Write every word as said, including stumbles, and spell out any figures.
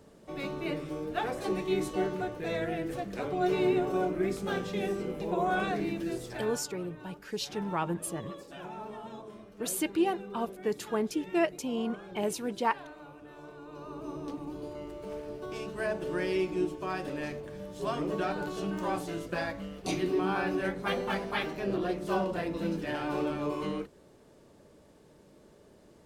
Ducks in the geese were put therein. A couple of you will grease my chin before I leave this town. Illustrated by Christian Robinson. Recipient of the twenty thirteen Ezra Jack. He grabbed the gray goose by the neck, slung the ducks across his back. He didn't mind their quack, quack, quack, and the legs all dangling down. Oh.